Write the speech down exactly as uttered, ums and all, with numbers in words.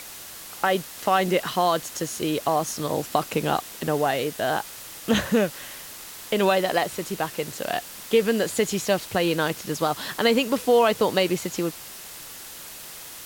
I find it hard to see Arsenal fucking up in a way that in a way that lets City back into it, given that City still have to play United as well. And I think before I thought maybe City would